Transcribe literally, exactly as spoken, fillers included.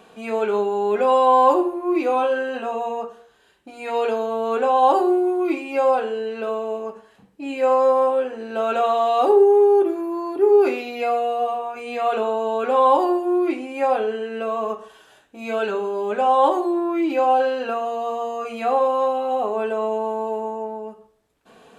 Yololo, yollo, yololo, yollo, yololo, do yo, yololo, yollo, yololo, yollo, yollo.